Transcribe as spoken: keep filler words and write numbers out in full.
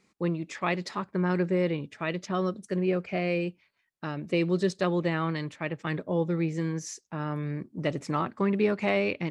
when you try to talk them out of it and you try to tell them it's going to be okay, um, they will just double down and try to find all the reasons um, that it's not going to be okay. And